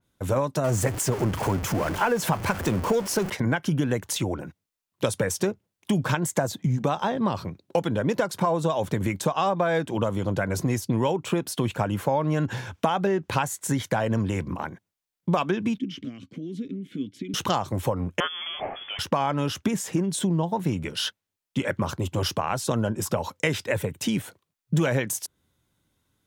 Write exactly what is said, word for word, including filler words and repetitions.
Wörter, Sätze und Kulturen. Alles verpackt in kurze, knackige Lektionen. Das Beste? Du kannst das überall machen. Ob in der Mittagspause, auf dem Weg zur Arbeit oder während deines nächsten Roadtrips durch Kalifornien. Babbel passt sich deinem Leben an. Babbel bietet Sprachkurse in vierzehn Sprachen von Spanisch bis hin zu Norwegisch. Die App macht nicht nur Spaß, sondern ist auch echt effektiv. Du erhältst